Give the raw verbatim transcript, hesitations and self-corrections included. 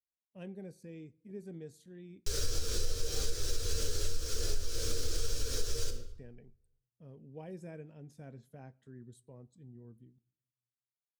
I'm going to say it is a mystery. Understanding. Uh, why is that an unsatisfactory response in your view?